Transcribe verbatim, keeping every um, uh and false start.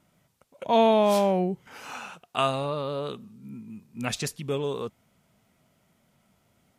Oh. A naštěstí byl